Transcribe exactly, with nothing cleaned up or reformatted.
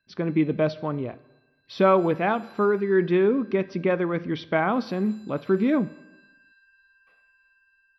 It's going to be the best one yet. So without further ado, get together with your spouse and let's review.